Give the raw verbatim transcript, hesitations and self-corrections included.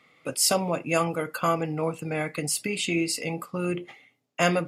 but somewhat younger common North American species include Amebopsis